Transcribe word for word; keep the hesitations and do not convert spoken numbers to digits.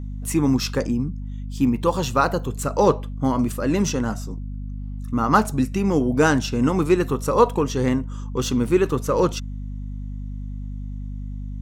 המאמצים המושקעים, כי מתוך השוואת התוצאות או המפעלים שנעשו. מאמץ בלתי מאורגן שאינו מביא לתוצאות כלשהן, או שמביא לתוצאות